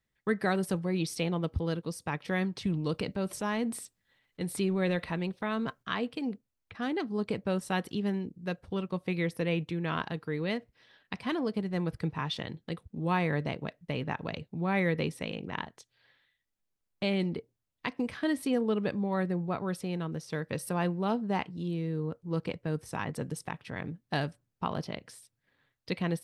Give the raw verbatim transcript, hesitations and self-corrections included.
regardless of where you stand on the political spectrum, to look at both sides and see where they're coming from. I can kind of look at both sides, even the political figures that I do not agree with. I kind of look at them with compassion. Like, why are they, they that way? Why are they saying that? And I can kind of see a little bit more than what we're seeing on the surface. So I love that you look at both sides of the spectrum of politics to kind of